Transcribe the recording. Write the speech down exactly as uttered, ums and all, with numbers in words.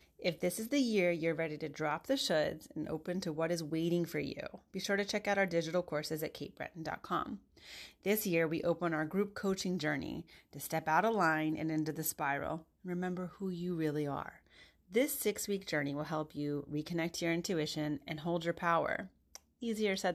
If this is the year you're ready to drop the shoulds and open to what is waiting for you, be sure to check out our digital courses at kate breton dot com. This year, we open our group coaching journey to step out of line and into the spiral. Remember who you really are. This six-week journey will help you reconnect to your intuition and hold your power. Easier said